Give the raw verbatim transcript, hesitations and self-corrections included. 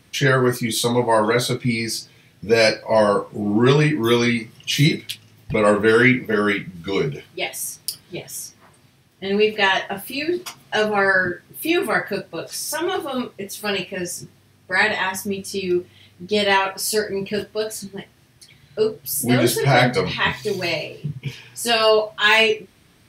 share with you some of our recipes that are really, really cheap, but are very, very good. Yes, yes. And we've got a few of our few of our cookbooks. Some of them, it's funny because Brad asked me to get out certain cookbooks. I'm like, oops, we those just have packed been them. packed away. So I